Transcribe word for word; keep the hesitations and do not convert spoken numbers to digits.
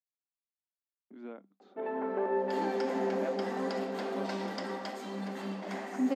Exact.